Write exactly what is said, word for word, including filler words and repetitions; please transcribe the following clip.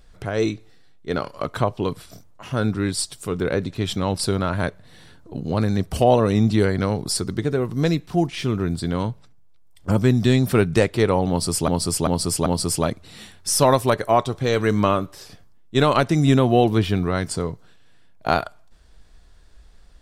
pay, you know, a couple of hundreds for their education also. And I had one in Nepal or India, you know, so the, because there were many poor children, you know. I've been doing for a decade almost. It's like, almost, it's like, almost, it's like, almost, it's like sort of like auto pay every month. You know, I think you know World Vision, right? So, uh,